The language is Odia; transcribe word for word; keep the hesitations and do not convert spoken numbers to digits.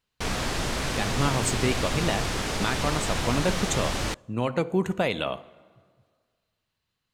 କାହ୍ନୁଆ ହସୁଦେଇ କହିଲା, "ମା କଣ ସପନ ଦେଖୁଛ? ନୋଟ କୋଉଠୁ ପାଇଲ?"